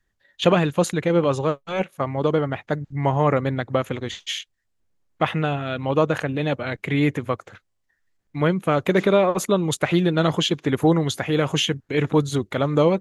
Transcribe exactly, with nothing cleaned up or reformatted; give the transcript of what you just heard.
شبه الفصل كده بيبقى صغير، فالموضوع بيبقى محتاج مهارة منك بقى في الغش. فاحنا الموضوع ده خلاني ابقى كرييتيف اكتر. المهم، فكده كده اصلا مستحيل ان انا اخش بتليفون، ومستحيل اخش بايربودز والكلام دوت.